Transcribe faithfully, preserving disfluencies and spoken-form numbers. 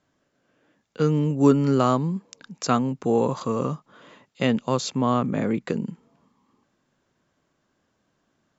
Ng Woon Lam, Zhang Bohe, and Osman Merican.